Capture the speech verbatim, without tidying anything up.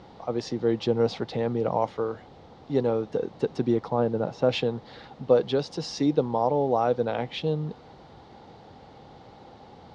obviously very generous for Tammy to offer, you know, th- th- to be a client in that session. But just to see the model live in action